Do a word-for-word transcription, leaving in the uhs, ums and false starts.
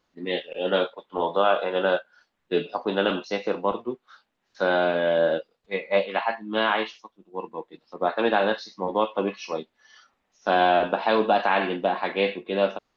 دماغي. يعني انا كنت موضوع، يعني انا بحكم ان انا مسافر برضو، ف الى حد ما عايش فتره غربه وكده، فبعتمد على نفسي في موضوع الطبيخ شويه. فبحاول بقى اتعلم بقى حاجات وكده.